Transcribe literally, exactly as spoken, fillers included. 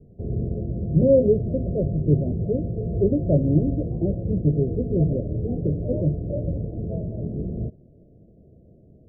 Mais les secrets fut éventré et les familles, ainsi que des ecclésiastiques, protestèrent.